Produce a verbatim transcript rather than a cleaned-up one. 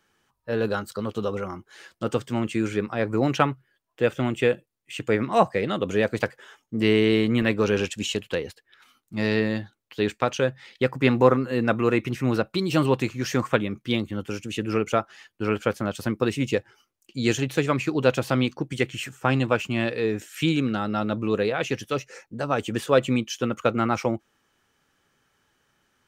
Elegancko, no to dobrze mam. No to w tym momencie już wiem, a jak wyłączam, to ja w tym momencie się powiem, okej, okay, no dobrze, jakoś tak yy, nie najgorzej rzeczywiście tutaj jest. Yy, tutaj już patrzę. Ja kupiłem Born na Blu-ray pięć filmów za pięćdziesiąt złotych, już się chwaliłem, pięknie, no to rzeczywiście dużo lepsza, dużo lepsza cena. Czasami podeślijcie. Jeżeli coś wam się uda czasami kupić jakiś fajny właśnie film na, na, na Blu-rayasie czy coś, dawajcie, wysyłajcie mi, czy to na przykład na naszą